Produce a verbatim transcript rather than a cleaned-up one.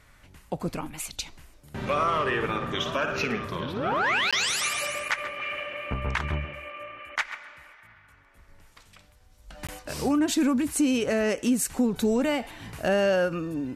oko tromesečja. Ali, brate, šta će mi to? U našoj rubrici e, iz kulture e,